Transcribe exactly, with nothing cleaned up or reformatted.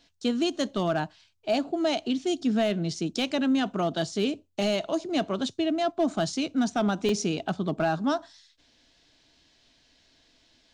Και δείτε τώρα, έχουμε, ήρθε η κυβέρνηση και έκανε μια πρόταση, ε, όχι μια πρόταση, πήρε μια απόφαση να σταματήσει αυτό το πράγμα.